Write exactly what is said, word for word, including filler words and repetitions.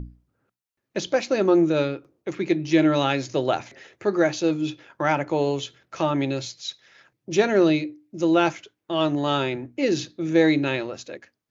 Especially among the, if we could generalize the left, progressives, radicals, communists. Generally, the left online is very nihilistic.